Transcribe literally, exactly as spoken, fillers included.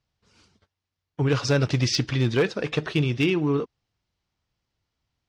Hoe moet je zeggen dat die discipline eruit gaat? Ik heb geen idee hoe...